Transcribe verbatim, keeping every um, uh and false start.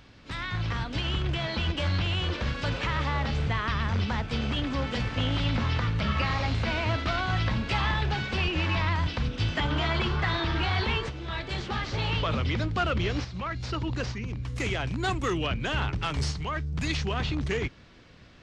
Aming galing-galing, paghaharap sa matinding hugasin. Tanggalang sebon, tanggal bakterya, tanggaling-tanggaling Smart Dishwashing. Parami ng parami ang Smart sa hugasin. Kaya number one na ang Smart Dishwashing Paste.